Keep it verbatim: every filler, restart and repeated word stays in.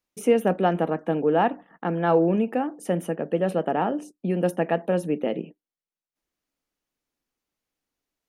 L'edifici és de planta rectangular amb nau única, sense capelles laterals i un destacat presbiteri.